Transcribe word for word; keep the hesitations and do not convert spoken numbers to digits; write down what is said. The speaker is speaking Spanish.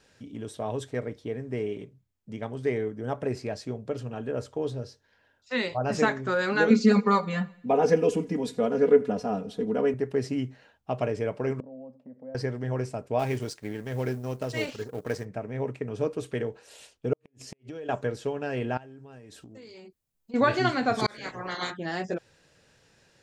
y, y los trabajos que requieren de, digamos, de, de una apreciación personal de las cosas, Sí, van a ser exacto, de una los, visión propia. van a ser los últimos que van a ser reemplazados. Seguramente, pues sí, aparecerá por ahí un robot que puede hacer mejores tatuajes o escribir mejores notas o, Sí, pre- o presentar mejor que nosotros, pero yo creo que el sello de la persona, del alma, de su, sí. de Igual yo no su, me de su tatuaría ser. por una máquina, ¿eh? Te lo-